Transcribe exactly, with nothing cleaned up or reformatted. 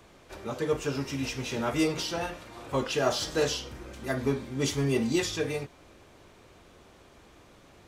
Dlatego przerzuciliśmy się na większe, chociaż też jakby byśmy mieli jeszcze większe.